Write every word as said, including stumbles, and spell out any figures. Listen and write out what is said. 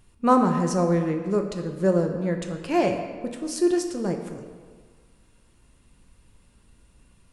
Mama has already looked at a villa near Torquay, which will suit us delightfully.